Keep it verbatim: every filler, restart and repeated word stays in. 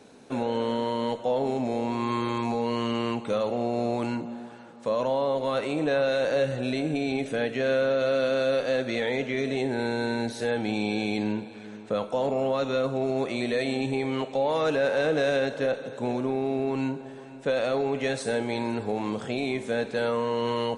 قوم منكرون فراغ إلى أهله فجاء بعجل سمين فقربه إليهم قال ألا تأكلون فأوجس منهم خيفة